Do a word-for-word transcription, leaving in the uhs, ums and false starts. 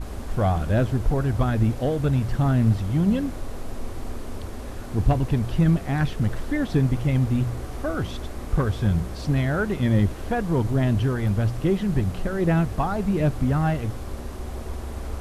fraud. As reported by the Albany Times-Union, Republican Kim Ash McPherson became the first person snared in a federal grand jury investigation being carried out by the F B I